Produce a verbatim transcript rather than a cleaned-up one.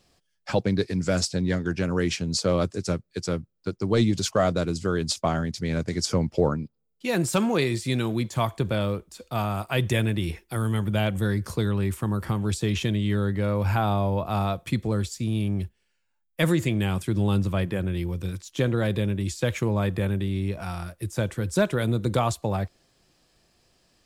helping to invest in younger generations. So it's a, it's a, the, the way you describe that is very inspiring to me. And I think it's so important. Yeah, in some ways, you know, we talked about uh, identity. I remember that very clearly from our conversation a year ago, how uh, people are seeing everything now through the lens of identity, whether it's gender identity, sexual identity, uh, et cetera, et cetera, and that the gospel act